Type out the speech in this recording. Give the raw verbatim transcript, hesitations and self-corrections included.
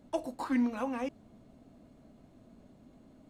เอากูคืนมึงแล้วไง